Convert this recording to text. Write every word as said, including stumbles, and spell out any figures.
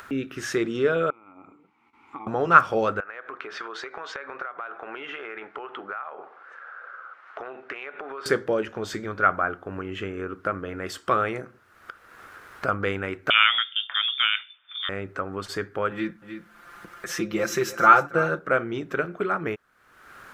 que, que seria a mão na roda, né? Porque se você consegue um trabalho como engenheiro em Portugal, com o tempo você pode conseguir um trabalho como engenheiro também na Espanha, também na Itália. É, então você pode seguir essa estrada para mim tranquilamente.